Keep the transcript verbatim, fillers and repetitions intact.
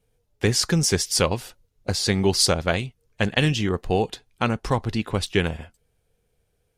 This consists of a single survey, an energy report, and a property questionnaire.